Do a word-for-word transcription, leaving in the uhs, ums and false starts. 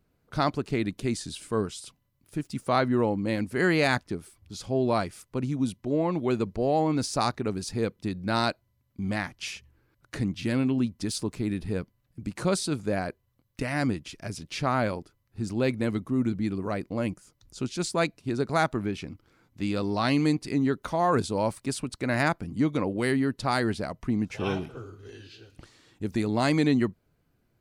complicated cases first. fifty-five-year-old man, very active his whole life, but he was born where the ball in the socket of his hip did not match. A congenitally dislocated hip. And because of that damage as a child, his leg never grew to be to the right length. So it's just like, here's a clapper vision. The alignment in your car is off. Guess what's going to happen? You're going to wear your tires out prematurely. Clapper vision. If the alignment in your